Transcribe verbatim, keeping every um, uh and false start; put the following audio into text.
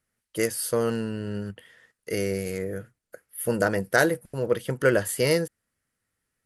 que son eh, fundamentales, como por ejemplo la ciencia.